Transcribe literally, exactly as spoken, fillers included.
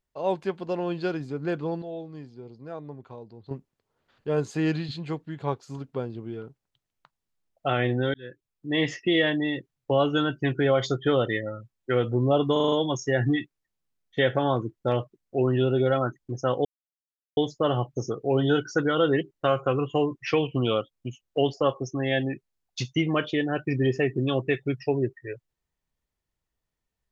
Altyapıdan oyuncular izliyor. LeBron'un oğlunu izliyoruz. Ne anlamı kaldı onun? Yani seyirci için çok büyük haksızlık bence bu ya. Aynen öyle. Neyse ki yani bazılarına tempo yavaşlatıyorlar ya. Ya bunlar da olmasa yani şey yapamazdık. Taraf, oyuncuları göremezdik. Mesela All-Star haftası. Oyuncuları kısa bir ara verip taraftarlara şov, şov sunuyorlar. All-Star haftasında yani ciddi bir maç yerine herkes bireysel yeteneğini ortaya koyup şov yapıyor.